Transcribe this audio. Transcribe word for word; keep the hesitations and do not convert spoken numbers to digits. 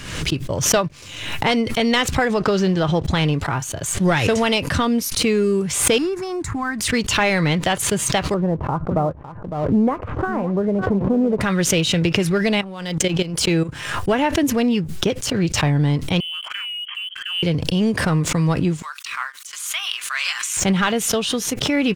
people. So, and and that's part of what goes into the whole planning process. Right. So when it comes to saving towards retirement, that's the step we're going to talk about. Talk about next time. We're going to continue the conversation because we're going to want to dig into what happens when you get to retirement and you get an income from what you've worked hard to save, right? Yes. And how does Social Security